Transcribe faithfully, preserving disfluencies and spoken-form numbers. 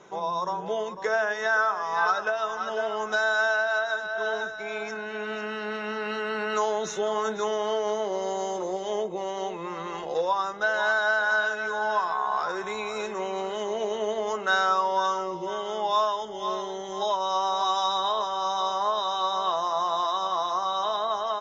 وربك يعلم ما تكن صدورهم وما يعلنون وهو الله